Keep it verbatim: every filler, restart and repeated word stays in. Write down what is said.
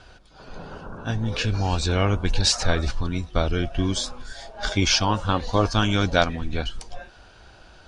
همین که ماجرا را به کسی تعریف کنید، برای دوست، خویشان، همکارتان یا درمانگر